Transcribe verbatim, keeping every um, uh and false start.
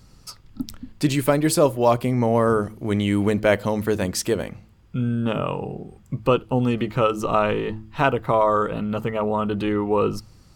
Did you find yourself walking more when you went back home for Thanksgiving? No, but only because I had a car and nothing I wanted to do was